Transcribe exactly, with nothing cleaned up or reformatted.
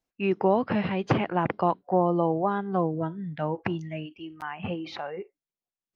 如果佢喺赤鱲角過路灣路搵唔到便利店買汽水